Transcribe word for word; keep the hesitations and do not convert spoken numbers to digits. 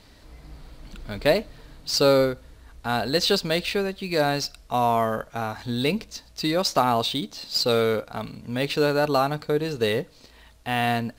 Okay, so uh, let's just make sure that you guys are uh, linked to your style sheet. So um, make sure that that line of code is there, and